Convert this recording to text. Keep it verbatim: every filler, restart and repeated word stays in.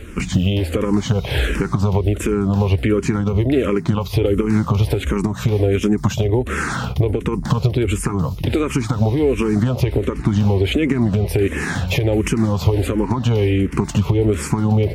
I staramy się jako zawodnicy, no może piloci rajdowi mniej, ale kierowcy rajdowi wykorzystać każdą chwilę na jeżdżenie po śniegu, no bo to procentuje przez cały rok. I to zawsze się tak mówiło, że im więcej kontaktu zimą ze śniegiem, im więcej się nauczymy o swoim samochodzie i podszlifujemy swoje umiejętności